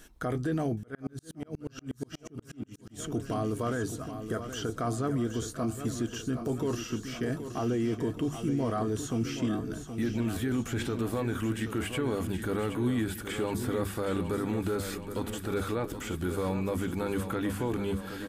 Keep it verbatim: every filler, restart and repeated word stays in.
Kardynał Brenes miał możliwość odwiedzić biskupa Alvareza. Jak przekazał, jego stan fizyczny pogorszył się, ale jego duch i morale są silne. Jednym z wielu prześladowanych ludzi Kościoła w Nikaragui jest ksiądz Rafael Bermudez. Od czterech lat przebywa on na wygnaniu w Kalifornii